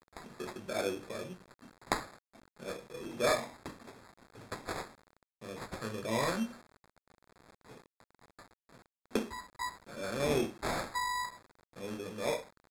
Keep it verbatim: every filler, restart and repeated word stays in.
This is battery plug. That goes out. Let's turn it on. Oh. Oh, no, no.